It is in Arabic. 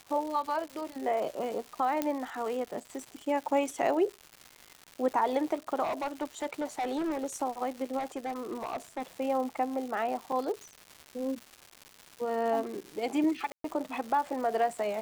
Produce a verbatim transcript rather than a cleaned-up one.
هو برضو ال- القواعد النحوية تأسست فيها كويس قوي، واتعلمت القراءة برضو بشكل سليم، ولسه لغاية دلوقتي ده مؤثر فيا ومكمل معايا خالص. مم. ودي من الحاجات اللي كنت بحبها في المدرسة يعني.